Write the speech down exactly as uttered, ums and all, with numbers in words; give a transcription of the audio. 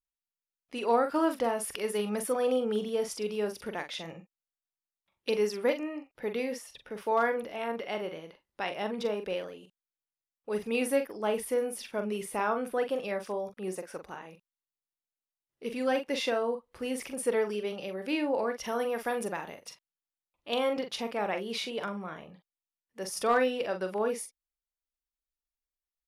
The Oracle of Dusk is a Miscellany Media Studios production. It is written, produced, performed, and edited by M J Bailey, with music licensed from the Sounds Like an Earful music supply. If you like the show, please consider leaving a review or telling your friends about it. And check out Aishi online, the story of the voice